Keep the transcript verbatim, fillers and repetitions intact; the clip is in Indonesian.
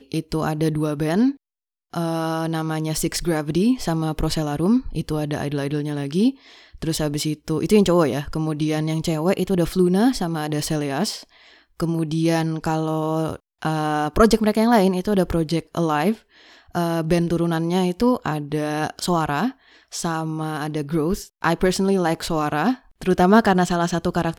itu ada dua band, uh, namanya Six Gravity sama Procellarum, itu ada idol-idolnya lagi. Terus habis itu, itu yang cowok ya. Kemudian yang cewek itu ada Fluna sama ada Celeas. Kemudian kalau uh, project mereka yang lain itu ada Project Alive. Uh, band turunannya itu ada Soara sama ada Growth. I personally like Soara, terutama karena salah satu karakter